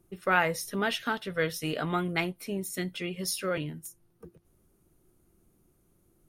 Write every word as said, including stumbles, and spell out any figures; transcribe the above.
gave rise to much controversy among nineteenth century historians.